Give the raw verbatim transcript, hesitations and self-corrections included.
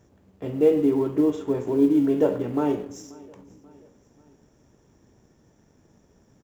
and then there were those who have already made up their minds